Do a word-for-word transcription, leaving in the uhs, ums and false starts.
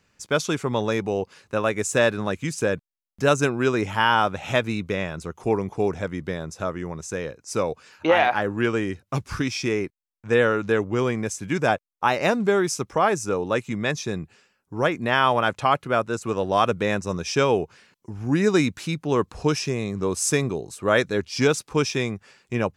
especially from a label that, like I said, and like you said, doesn't really have heavy bands or quote unquote heavy bands, however you want to say it. So yeah. I, I really appreciate their their willingness to do that. I am very surprised, though, like you mentioned, right now, and I've talked about this with a lot of bands on the show, really people are pushing those singles, right? They're just pushing, you know,